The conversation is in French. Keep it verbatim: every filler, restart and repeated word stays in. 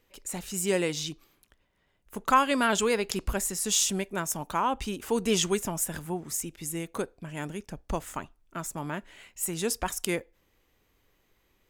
sa physiologie. Il faut carrément jouer avec les processus chimiques dans son corps, puis il faut déjouer son cerveau aussi, puis dire « Écoute, Marie-André, tu n'as pas faim en ce moment. C'est juste parce que